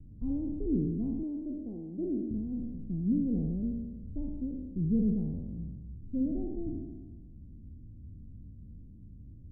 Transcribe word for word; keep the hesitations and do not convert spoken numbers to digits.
All'infinito vingt et un septembre deux mille quinze, son nouveau label, sorti Jérusalem. Je me retrouve